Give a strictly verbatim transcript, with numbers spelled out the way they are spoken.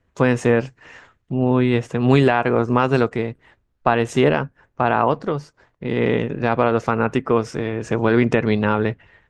pueden ser muy, este, muy largos, más de lo que pareciera para otros. Eh, ya para los fanáticos eh, se vuelve interminable.